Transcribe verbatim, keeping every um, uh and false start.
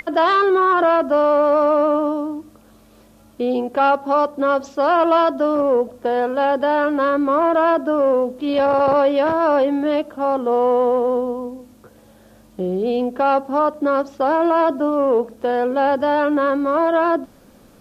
del maradok, inkább hat nap szaladok, tőled el nem maradok, jaj, jaj, meghalok. Inkább hat nap szaladok, tőled el nem maradok,